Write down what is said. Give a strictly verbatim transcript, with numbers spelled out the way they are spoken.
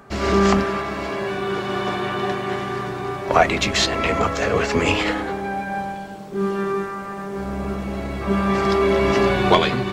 Why did you send him up there with me? Wally.